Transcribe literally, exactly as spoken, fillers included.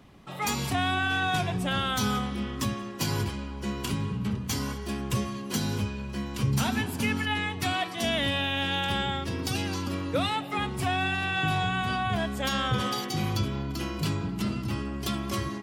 From town to town, I've been skipping and dodging, going from town to town.